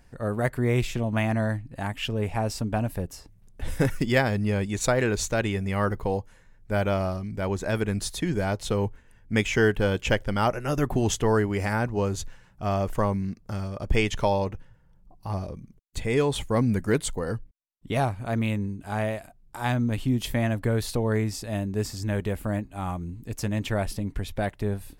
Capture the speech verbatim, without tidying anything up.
or recreational manner actually has some benefits. Yeah, and you, you cited a study in the article that um, that was evidence to that, so make sure to check them out. Another cool story we had was uh, from uh, a page called uh, Tales from the Grid Square. Yeah, I mean, I, I'm a huge fan of ghost stories, and this is no different. Um, it's an interesting perspective